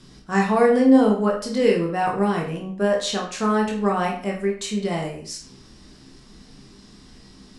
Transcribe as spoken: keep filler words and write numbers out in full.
I hardly know what to do about writing, but shall try to write every two days.